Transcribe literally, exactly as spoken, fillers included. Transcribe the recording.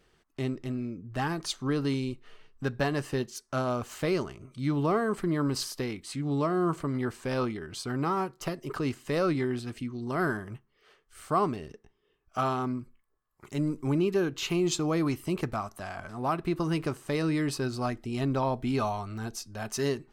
And and that's really the benefits of failing. You learn from your mistakes. You learn from your failures. They're not technically failures if you learn from it. Um, and we need to change the way we think about that. A lot of people think of failures as like the end all be all, and that's that's it.